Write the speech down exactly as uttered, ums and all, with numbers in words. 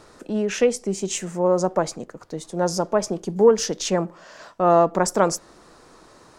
и шесть тысяч в запасниках. То есть у нас запасники больше, чем э, пространство.